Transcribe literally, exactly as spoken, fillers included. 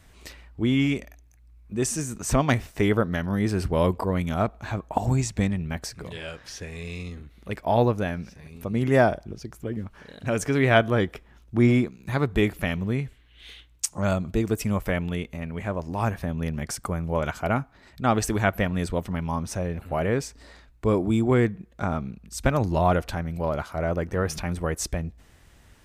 We, this is some of my favorite memories as well growing up have always been in Mexico. Yep, same. Like all of them. Same. Familia, los extraño. Yeah. No, it's because we had like, we have a big family, um, big Latino family, and we have a lot of family in Mexico and Guadalajara. And obviously we have family as well from my mom's side in Juarez. But we would um, spend a lot of time in Guadalajara. Like there was times where I'd spend